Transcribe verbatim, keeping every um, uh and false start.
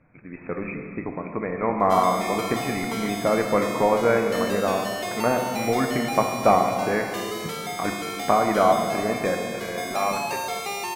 di vista logistico quantomeno, ma un modo semplice di comunicare qualcosa in una maniera, secondo me, molto impattante, al pari da praticamente essere l'arte